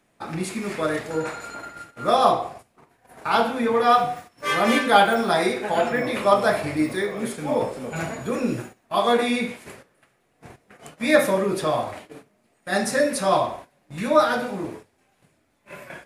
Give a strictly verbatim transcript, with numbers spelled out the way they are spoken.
निस्किनु परेको र आज एउटा रनिङ गार्डनलाई कोअपरेटिभ गर्दाखेरि चाहिँ उसको जुन अगाडि पिएफहरू छ पेन्सन छ यो आज